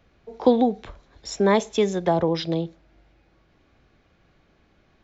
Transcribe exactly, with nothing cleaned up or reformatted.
клуб с настей задорожной